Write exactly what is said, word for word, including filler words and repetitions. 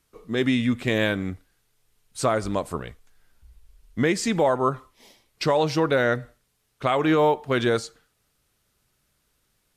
maybe you can size them up for me. Maycee Barber, Charles Jourdain, Claudio Puelles,